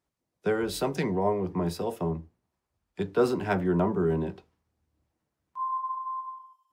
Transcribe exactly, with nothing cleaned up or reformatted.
There is something wrong with my cell phone. It doesn't have your number in it.